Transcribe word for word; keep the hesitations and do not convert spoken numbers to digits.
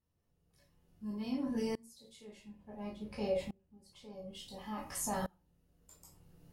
The name of the institution for education was changed to Hak-Sah.